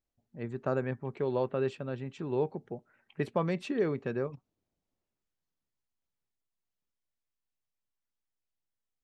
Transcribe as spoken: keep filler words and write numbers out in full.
Evitada mesmo porque o LoL tá deixando a gente louco, pô. Principalmente eu, entendeu?